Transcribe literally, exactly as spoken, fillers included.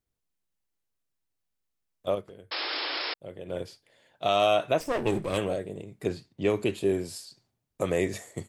Okay. Okay, nice. Uh, that's not really bandwagoning because Jokic is amazing.